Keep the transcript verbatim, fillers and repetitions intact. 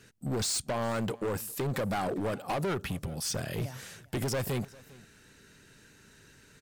respond or think about what other people say, yeah. because I think